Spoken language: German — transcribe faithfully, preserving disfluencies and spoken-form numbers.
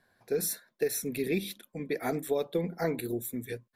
dessen Gericht um Beantwortung angerufen wird.